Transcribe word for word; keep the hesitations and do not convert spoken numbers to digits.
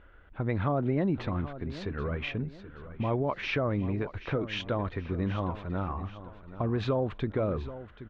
Having hardly any time for consideration, my watch showing me that the coach started within half an hour, I resolved to go,